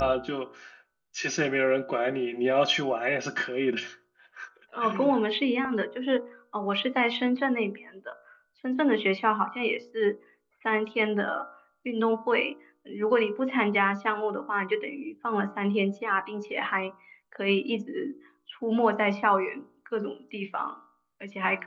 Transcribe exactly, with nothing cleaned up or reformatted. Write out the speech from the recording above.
啊，就其实也没有人管你，你要去玩也是可以的。哦，跟我们是一样的，就是呃，我是在深圳那边的，深圳的学校好像也是三天的运动会，如果你不参加项目的话，你就等于放了三天假，并且还可以一直出没在校园各种地方，而且还